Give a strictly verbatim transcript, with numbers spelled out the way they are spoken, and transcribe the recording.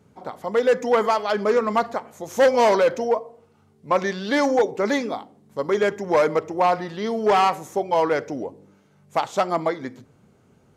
Ta fa mai le tu e va vai mai ona mata fo fonga o le tu ma li liu o talinga fa mai le tu e matua li liu a fo fonga o le tu fa sanga mai le